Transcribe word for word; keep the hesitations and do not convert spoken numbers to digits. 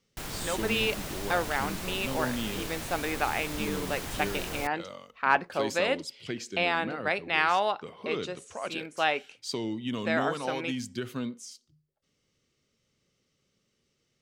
Nobody around me or even somebody that I knew like secondhand had COVID. And right now it just seems like so, you know, knowing all these different